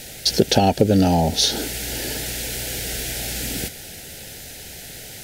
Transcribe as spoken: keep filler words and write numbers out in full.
It's the top of the nose.